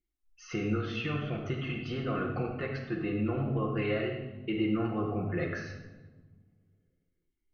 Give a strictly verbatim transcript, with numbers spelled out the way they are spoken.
Ces notions sont étudiées dans le contexte des nombres réels et des nombres complexes.